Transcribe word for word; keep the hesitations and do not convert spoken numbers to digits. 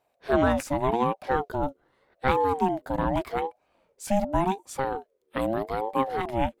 ᱦᱟᱢᱟᱞ ᱥᱟᱸᱜᱷᱟᱨ ᱨᱮᱭᱟᱜ ᱴᱷᱟᱶ ᱠᱚ ᱟᱭᱢᱟ ᱫᱤᱱ ᱠᱚᱨᱟᱣ ᱞᱮᱠᱷᱟᱱ ᱥᱤᱨ ᱵᱟᱹᱲᱤᱡ ᱥᱟᱶ ᱟᱭᱢᱟ ᱜᱟᱱ ᱵᱮᱵᱷᱟᱨ ᱨᱮ